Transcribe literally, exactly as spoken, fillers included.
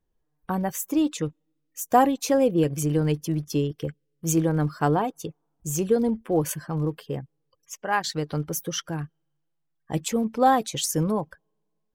А навстречу старый человек в зеленой тюбетейке, в зеленом халате, с зеленым посохом в руке. Спрашивает он пастушка: «О чем плачешь, сынок?»